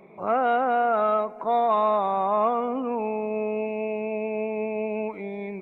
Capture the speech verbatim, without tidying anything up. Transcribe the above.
وقالوا